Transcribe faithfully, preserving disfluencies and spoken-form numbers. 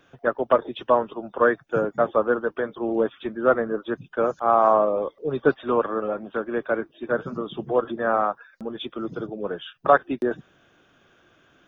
Iaco participa într-un proiect Casa Verde pentru eficientizarea energetică a unităților administrative care, care sunt în subordinea municipiului Târgu Mureș. Practic, este